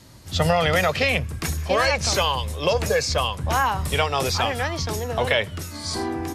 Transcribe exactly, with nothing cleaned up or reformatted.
Somewhere Only We Know. Keen. Great song. Love this song. Wow. You don't know this song? I don't know this song. Never heard okay. It.